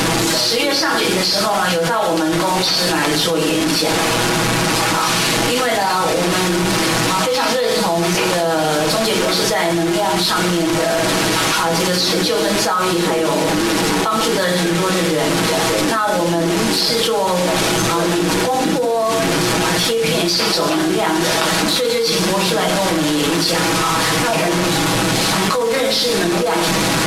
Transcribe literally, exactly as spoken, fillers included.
十月上旬的时候呢，有到我们公司来做演讲。好，因为呢，我们啊非常认同这个中捷博士在能量上面的啊这个成就跟造诣，还有帮助的很多的人。那我们是做啊光波啊贴片是走能量的，所以就请博士来跟我们演讲啊，让我们能够认识能量。